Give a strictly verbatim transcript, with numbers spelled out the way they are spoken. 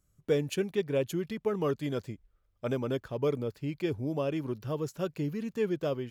Pension કે gratuity પણ મળતી નથી અને મને ખબર નથી કે હું મારી વૃદ્ધાવસ્થા કેવી રીતે વિતાવીશ.